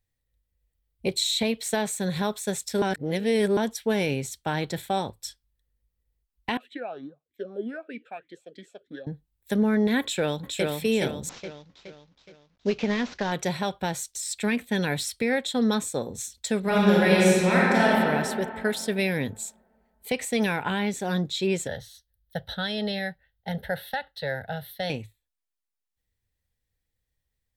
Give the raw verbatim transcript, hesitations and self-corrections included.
It shapes us and helps us to live in God's ways by default. After all, the more we practice a discipline, the more natural it feels. We can ask God to help us strengthen our spiritual muscles to run the race marked out for us with perseverance, fixing our eyes on Jesus, the pioneer and perfecter of faith.